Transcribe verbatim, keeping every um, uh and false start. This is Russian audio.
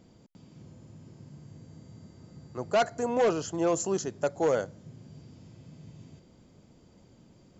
Ну как ты можешь мне услышать такое?